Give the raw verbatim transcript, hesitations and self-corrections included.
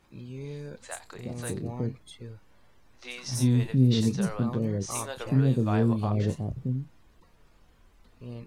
Yeah. Exactly. It's like want to. These new innovations are well, seem like a really viable option. And